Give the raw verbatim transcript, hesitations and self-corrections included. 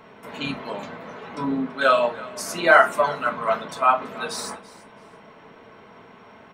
people who will see our phone number on the top of this